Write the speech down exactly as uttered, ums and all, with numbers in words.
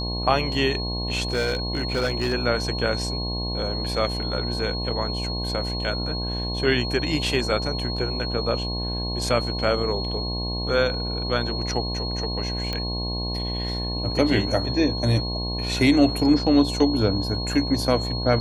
hangi işte ülkeden gelirlerse gelsin e, misafirler, bize yabancı çok misafir geldi. Söyledikleri ilk şey zaten Türklerin ne kadar misafirperver olduğu ve bence bu çok çok çok hoş bir şey. Ya tabii ya bir de hani şeyin oturmuş olması çok güzel. Mesela Türk misafirperver